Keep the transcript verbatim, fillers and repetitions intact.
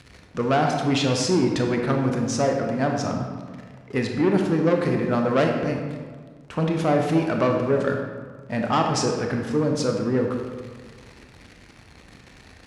The last we shall see till we come within sight of the Amazon, is beautifully located on the right bank, twenty-five feet above the river, and opposite the confluence of the Rio.